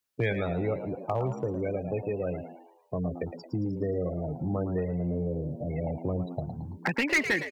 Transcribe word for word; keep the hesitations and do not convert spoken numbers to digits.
Yeah, no, you. I always say you gotta book it like on like a Tuesday or like Monday in the middle, like at lunchtime. I think they said